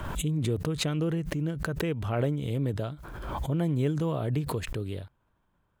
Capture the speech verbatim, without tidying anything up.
ᱤᱧ ᱡᱚᱛᱚ ᱪᱟᱸᱫᱳ ᱨᱮ ᱛᱤᱱᱟᱹᱜ ᱠᱟᱛᱮ ᱵᱷᱟᱲᱟᱧ ᱮᱢ ᱮᱫᱟ ᱚᱱᱟ ᱧᱮᱞ ᱫᱚ ᱟᱹᱰᱤ ᱠᱚᱥᱴᱚ ᱜᱮᱭᱟ ᱾